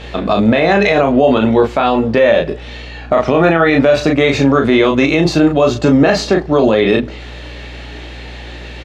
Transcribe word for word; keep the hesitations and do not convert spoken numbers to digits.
A man and a woman were found dead. A preliminary investigation revealed the incident was domestic related.